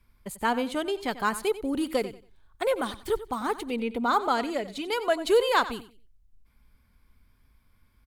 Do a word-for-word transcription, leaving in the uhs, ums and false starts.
દસ્તાવેજોની ચકાસણી પૂરી કરી અને માત્ર પાંચ મિનિટમાં મારી અરજીને મંજૂરી આપી.